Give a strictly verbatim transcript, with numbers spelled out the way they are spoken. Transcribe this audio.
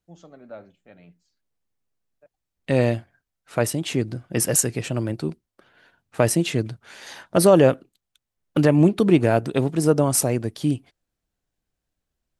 funcionalidades diferentes. É, faz sentido. Esse, esse questionamento faz sentido. Mas olha, André, muito obrigado. Eu vou precisar dar uma saída aqui.